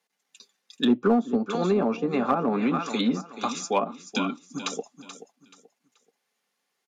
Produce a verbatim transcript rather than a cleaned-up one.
Les plans sont tournés en général en une prise, parfois deux ou trois.